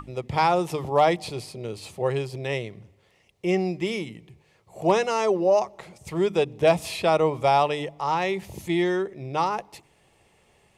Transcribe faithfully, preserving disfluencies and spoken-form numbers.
in the paths of righteousness for his name. Indeed, when I walk through the death shadow valley, I fear not